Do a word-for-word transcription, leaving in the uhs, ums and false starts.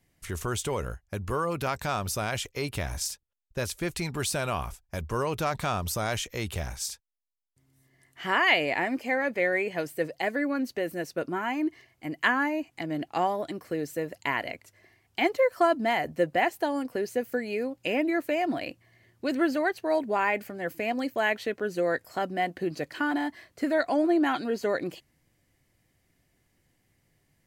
your first order at burrow.com slash ACAST. That's fifteen percent off at burrow.com slash ACAST. Hi, I'm Kara Berry, host of Everyone's Business But Mine, and I am an all-inclusive addict. Enter Club Med, the best all-inclusive for you and your family. With resorts worldwide, from their family flagship resort, Club Med Punta Cana, to their only mountain resort in